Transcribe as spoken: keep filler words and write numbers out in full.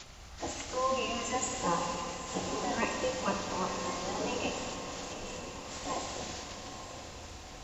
School uses the interactive whiteboard for learning experience.